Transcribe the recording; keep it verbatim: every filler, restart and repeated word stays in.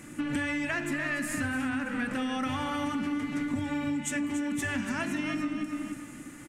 غیرت سربداران کوچه کوچه هزین